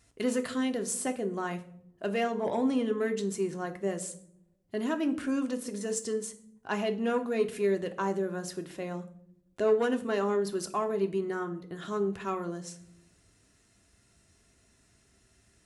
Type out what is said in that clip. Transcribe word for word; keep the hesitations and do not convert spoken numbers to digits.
It is a kind of second life, available only in emergencies like this, and having proved its existence, I had no great fear that either of us would fail, though one of my arms was already benumbed and hung powerless.